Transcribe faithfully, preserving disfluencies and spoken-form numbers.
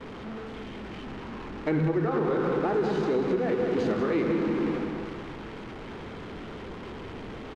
And for the government, that is still today, December eighth.